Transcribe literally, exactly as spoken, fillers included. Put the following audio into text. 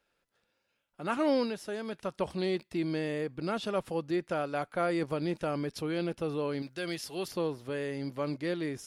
אנחנו נסיים את התוכנית עם בנה של אפרודיטה, הלהקה היוונית המצוינת הזו, עם דמיס רוסוס ועם ונגליס.